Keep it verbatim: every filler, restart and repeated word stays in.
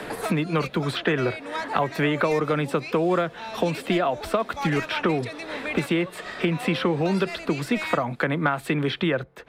Nicht nur die Aussteller, auch die Vega-Organisatoren kommt die Absage teuer zu stehen. Bis jetzt haben sie schon hunderttausend Franken in die Messe investiert.